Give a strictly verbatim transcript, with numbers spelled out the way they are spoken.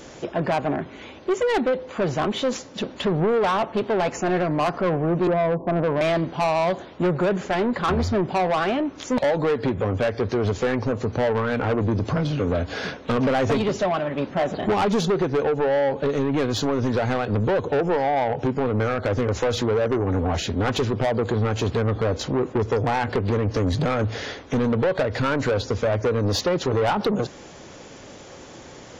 a governor. Isn't it a bit presumptuous to, to rule out people like Senator Marco Rubio, Senator Rand Paul, your good friend, Congressman Paul Ryan? All great people. In fact, if there was a fan club for Paul Ryan, I would be the president of that. Um, but I think you just don't want him to be president. Well, I just look at the overall, and again, this is one of the things I highlight in the book. Overall, people in America, I think, are frustrated with everyone in Washington, not just Republicans, not just Democrats, with, with the lack of getting things done. And in the book, I contrast the fact that in the states where the optimism